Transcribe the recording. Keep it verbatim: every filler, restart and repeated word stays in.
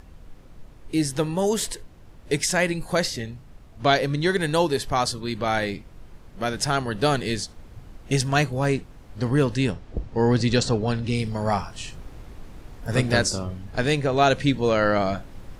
is the most exciting question. By I mean, you're gonna know this possibly by by the time we're done. Is is Mike White the real deal, or was he just a one game mirage? I think that's. I think a lot of people are uh,